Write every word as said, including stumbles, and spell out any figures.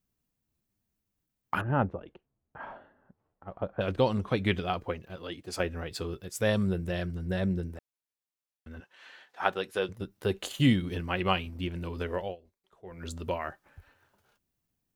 I had like, I, I'd gotten quite good at that point at like deciding, right, so it's them, then them, then them, then them, and then I had like the, the, the queue in my mind, even though they were all corners of the bar.